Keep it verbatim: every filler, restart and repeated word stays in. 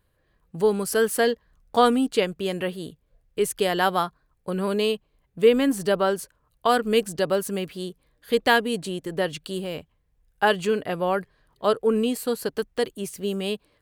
وہ مسلسل قومی چیمپئن رہی اس کے علاوہ انہوں نے ویمنز ڈبلز اور مکسڈ ڈبلز میں بھی خطابی جیت درج کی ہے ارجن ایوارڈ اور انیس سو ستتر عیسوی میں